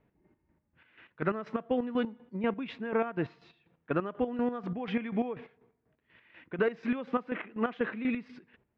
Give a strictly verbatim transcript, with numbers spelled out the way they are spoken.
когда нас наполнила необычная радость, когда наполнила нас Божья любовь, когда из слез наших, наших лились